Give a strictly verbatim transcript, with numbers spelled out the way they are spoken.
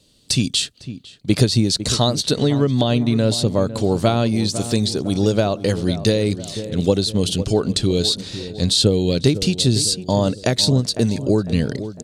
teach, teach, because he is because constantly reminding us of our core values, the things that we live out every day, and what is most important to us. And so uh, Dave teaches on excellence in the ordinary.